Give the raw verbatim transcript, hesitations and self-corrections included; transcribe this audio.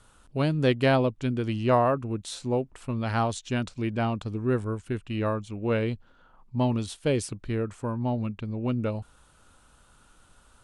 When they galloped into the yard, which sloped from the house gently down to the river fifty yards away, Mona's face appeared for a moment in the window.